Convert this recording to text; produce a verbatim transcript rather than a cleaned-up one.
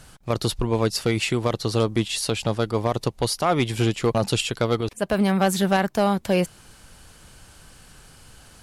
warto spróbować swoich sił, warto zrobić coś nowego, warto postawić w życiu na coś ciekawego. Zapewniam was, że warto, to jest